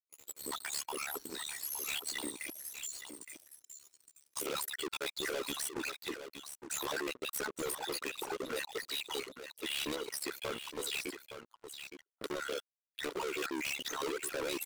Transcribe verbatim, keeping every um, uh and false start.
Точнее, Стефан, Стефан, Благо, любой верующий человек старается